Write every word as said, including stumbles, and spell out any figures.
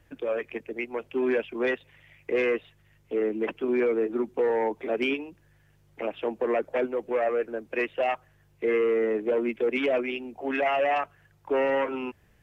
toda vez que este mismo estudio a su vez es el estudio del Grupo Clarín, razón por la cual no puede haber una empresa eh, de auditoría vinculada con